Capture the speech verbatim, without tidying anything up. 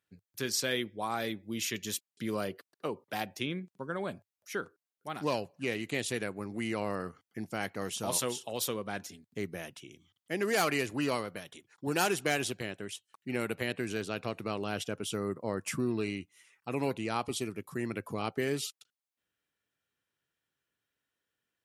to say why we should just be like, oh, bad team, we're going to win. Sure. Why not? Well, yeah, you can't say that when we are, in fact, ourselves. Also, also a bad team. A bad team. And the reality is we are a bad team. We're not as bad as the Panthers. You know, the Panthers, as I talked about last episode, are truly, I don't know what the opposite of the cream of the crop is.